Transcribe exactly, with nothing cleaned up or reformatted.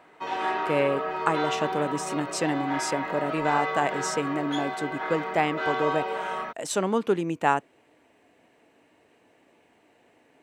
che hai lasciato la destinazione ma non sei ancora arrivata e sei nel mezzo di quel tempo dove eh, sono molto limitati